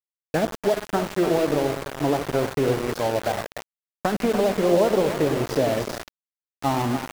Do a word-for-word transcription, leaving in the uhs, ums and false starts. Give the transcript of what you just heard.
That's what frontier orbital molecular theory is all about. Frontier molecular orbital theory says um,